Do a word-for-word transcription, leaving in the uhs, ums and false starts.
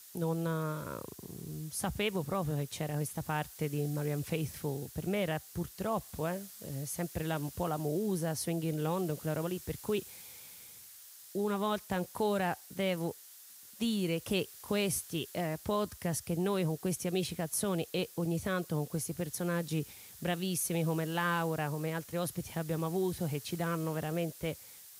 non uh, sapevo proprio che c'era questa parte di Marianne Faithfull. Per me era purtroppo eh, eh, sempre la, un po' la musa, Swing in London, quella roba lì, per cui una volta ancora devo dire che questi eh, podcast che noi con questi amici cazzoni e ogni tanto con questi personaggi bravissimi come Laura, come altri ospiti che abbiamo avuto, che ci danno veramente